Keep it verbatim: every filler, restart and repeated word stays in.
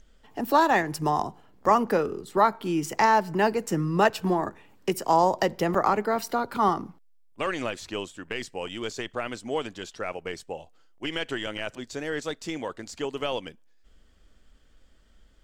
And Flatiron's Mall, Broncos, Rockies, Avs, Nuggets, and much more. It's all at denver autographs dot com. Learning life skills through baseball, U S A Prime is more than just travel baseball. We mentor young athletes in areas like teamwork and skill development.